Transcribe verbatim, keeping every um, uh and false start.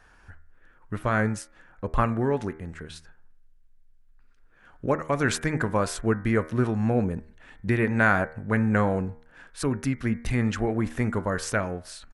refines upon worldly interest. What others think of us would be of little moment, did it not, when known, so deeply tinge what we think of ourselves.